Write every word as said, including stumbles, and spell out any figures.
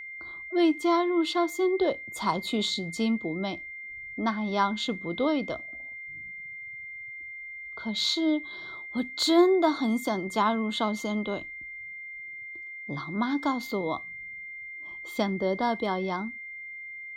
为加入少先队才去拾金不昧，那样是不对的。可是我真的很想加入少先队。狼妈告诉我，想得到表扬，